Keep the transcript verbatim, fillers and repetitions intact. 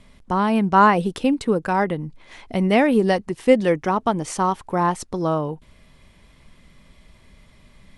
By and by he came to a garden, and there he let the fiddler drop on the soft grass below.